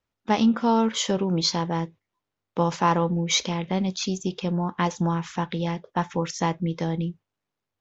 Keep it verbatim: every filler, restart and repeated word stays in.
و این کار شروع می شود با فراموش کردن چیزی که ما از موفقیت و فرصت می دانیم.